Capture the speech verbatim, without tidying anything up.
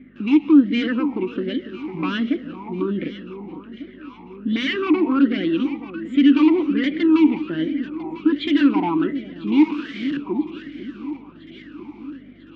வீட்டு உபயோக குறிப்புகள் பாகம் மூன்று. மிளகோடு ஊறுகாயில் சிறிதளவு விளக்கெண்ணெய் விட்டால் பூச்சிகள் வராமல் நீர் இருக்கும்.